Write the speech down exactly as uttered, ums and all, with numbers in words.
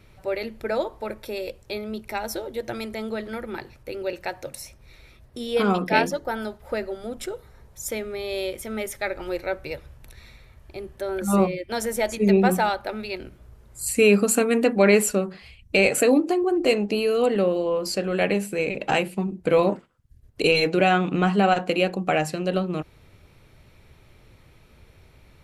por el Pro, porque en mi caso yo también tengo el normal, tengo el catorce. Y en ah, mi okay. caso, cuando juego mucho, se me, se me descarga muy rápido. Entonces, Oh, no sé si a ti te sí. pasaba también. Sí, justamente por eso. Eh, según tengo entendido, los celulares de iPhone Pro eh, duran más la batería a comparación de los normales.